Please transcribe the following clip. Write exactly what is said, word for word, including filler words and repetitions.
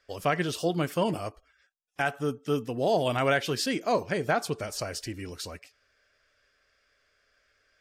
well, if I could just hold my phone up at the, the, the wall and I would actually see, oh, hey, that's what that size T V looks like.